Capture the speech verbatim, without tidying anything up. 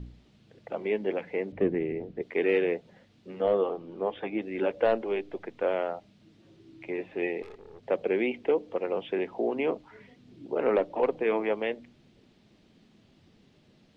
también de la gente de, de querer no no seguir dilatando esto que está que se está previsto para el once de junio. Bueno, la Corte obviamente